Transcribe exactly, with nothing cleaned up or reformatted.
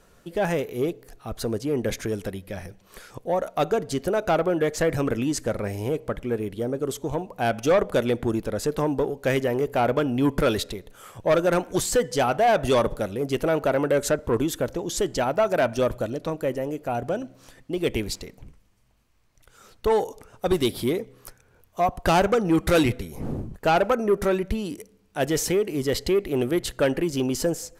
तरीका है एक, आप समझिए इंडस्ट्रियल तरीका है। और अगर जितना कार्बन डाइऑक्साइड हम रिलीज कर रहे हैं एक पर्टिकुलर एरिया में, अगर उसको हम एब्जॉर्ब कर लें पूरी तरह से, तो हम कहे जाएंगे कार्बन न्यूट्रल स्टेट। और अगर हम उससे ज़्यादा एब्जॉर्ब कर लें, जितना हम कार्बन डाइऑक्साइड प्रोड्यूस करते हैं उससे ज़्यादा अगर एब्जॉर्ब कर लें, तो हम कहे जाएंगे कार्बन निगेटिव स्टेट। तो अभी देखिए आप carbon neutrality, carbon neutrality as I said is a state in which country's emissions